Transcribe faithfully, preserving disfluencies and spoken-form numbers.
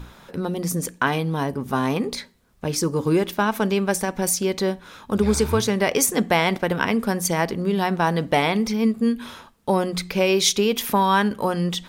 immer mindestens einmal geweint, weil ich so gerührt war von dem, was da passierte. Und du ja. musst dir vorstellen, da ist eine Band, bei dem einen Konzert in Mülheim war eine Band hinten und Kay steht vorn und